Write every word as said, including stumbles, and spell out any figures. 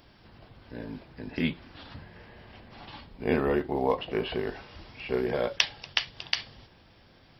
and, and heat. At any rate, we'll watch this here. Show you how it